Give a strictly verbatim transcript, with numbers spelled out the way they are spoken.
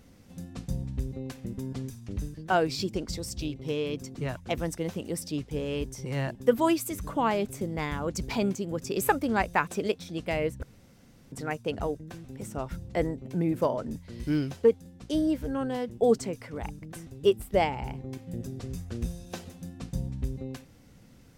Oh, she thinks you're stupid. Yeah. Everyone's going to think you're stupid. Yeah. The voice is quieter now, depending what it is. Something like that. It literally goes, and I think, oh, piss off, and move on. Mm. But even on an autocorrect, it's there.